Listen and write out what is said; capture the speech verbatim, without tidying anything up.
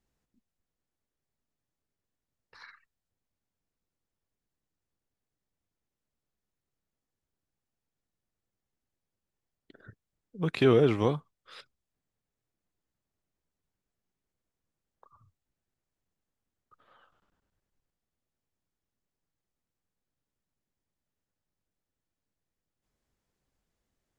Ok, ouais, je vois.